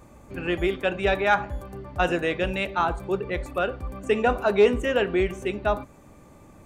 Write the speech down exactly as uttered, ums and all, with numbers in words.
Reveal कर दिया गया है। अजय देवगन ने आज खुद एक्स पर सिंघम अगेन से रणवीर सिंह का